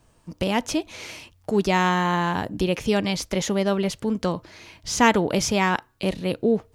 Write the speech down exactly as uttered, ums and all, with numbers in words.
ph, cuya dirección es doble u doble u doble u punto saru, S A R U,